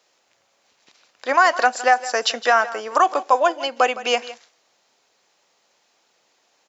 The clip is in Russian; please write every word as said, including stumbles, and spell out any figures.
Прямая трансляция чемпионата Европы по вольной борьбе.